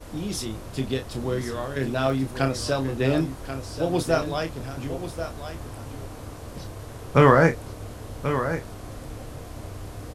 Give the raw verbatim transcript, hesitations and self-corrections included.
easy to get to where you are, and now you've kind of settled in. What was that like, and how did you? What was that like? All right, all right.